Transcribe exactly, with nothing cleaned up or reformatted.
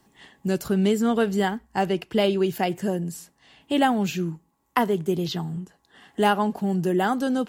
Notre maison revient avec Play with Icons. Et là on joue avec des légendes. La rencontre de l'un de nos